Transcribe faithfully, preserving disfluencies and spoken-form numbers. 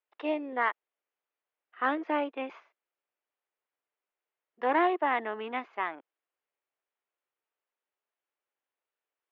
危険な犯罪です。ドライバーの皆さん、